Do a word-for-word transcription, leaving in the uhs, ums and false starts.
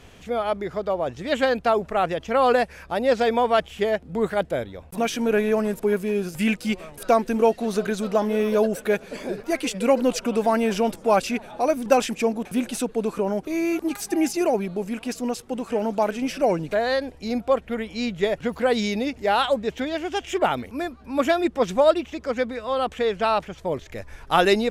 Aby hodować zwierzęta, uprawiać rolę, a nie zajmować się buchalterią. W naszym rejonie pojawiły się wilki, w tamtym roku zagryzły dla mnie jałówkę. Jakieś drobne odszkodowanie rząd płaci, ale w dalszym ciągu wilki są pod ochroną i nikt z tym nic nie robi, bo wilk jest u nas pod ochroną bardziej niż rolnik. Ten import, który idzie z Ukrainy, ja obiecuję, że zatrzymamy. My możemy pozwolić tylko, żeby ona przejeżdżała przez Polskę, ale nie